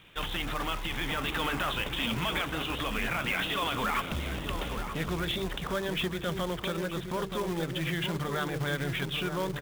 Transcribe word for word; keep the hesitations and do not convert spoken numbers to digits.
Nowsze informacje, wywiady i komentarze, czyli magazyn żużlowy Radia Zielona Góra. Jakub Lesiński, kłaniam się, witam fanów czarnego sportu. W dzisiejszym programie pojawią się trzy wątki.